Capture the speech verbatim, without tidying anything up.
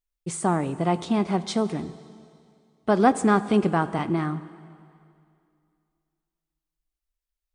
sorry that I can't have children. But let's not think about that now.